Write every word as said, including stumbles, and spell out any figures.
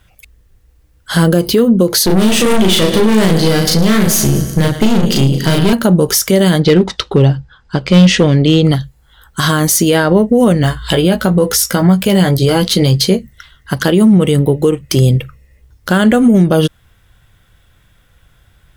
Ahagati y'obubokisi bw'eshonda ishatu bw'erangi ya kinyaatsi na pinki hariyo akabokisi k'erangi erikutukura ak'eshonda ina. Ahansi yaabo boona hariyo akabokisi kamwe k'erangi ya kinekye akari omu muringo gw'orutindo kandi omu mbaju